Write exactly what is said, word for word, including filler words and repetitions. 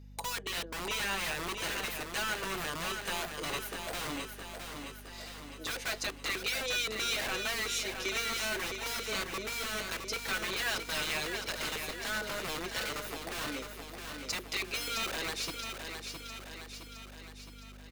kodi ya dunia ya mita elfu tano na mita elfu kumi. Joshua Cheptegei ndiye anayeshikilia rekodi ya dunia katika riadha ya mita elfu tano na mita elfu kumi. Cheptegei anashikilia